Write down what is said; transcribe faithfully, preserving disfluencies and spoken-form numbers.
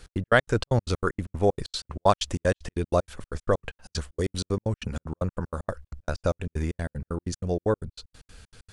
He drank the tones of her even voice, and watched the agitated life of her throat, as if waves of emotion had run from her heart and passed out into the air in her reasonable words.